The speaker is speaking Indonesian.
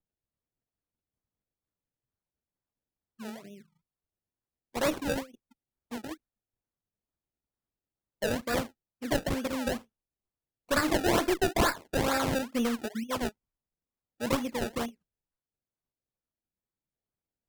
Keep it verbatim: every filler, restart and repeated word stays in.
Hmm. Terus nih, mhm, terus terus itu penting deh. Kurang satu lagi tuh Kak, soal gunung Bromo. Udah gitu aja.